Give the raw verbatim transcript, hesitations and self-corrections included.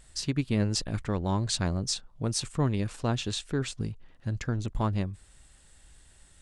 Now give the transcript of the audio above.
He begins after a long silence, when Sophronia flashes fiercely and turns upon him.